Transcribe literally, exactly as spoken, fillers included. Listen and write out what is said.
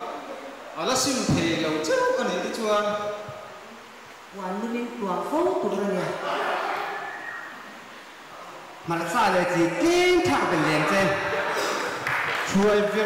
啊，那身体又这安尼的做啊？哇，你们大风大了呢！马来西亚的是警察的连针，除了。